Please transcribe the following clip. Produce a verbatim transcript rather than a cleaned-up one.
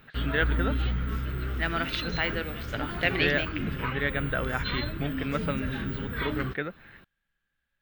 اسكندريه قبل كده؟ لا ما رحتش بس عايزه اروح الصراحه. بتعمل ايه هناك؟ اسكندريه جامده قوي، هحكي لك. ممكن مثلا نظبط بروجرام كده